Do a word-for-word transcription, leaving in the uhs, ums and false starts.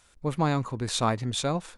Was my uncle beside himself?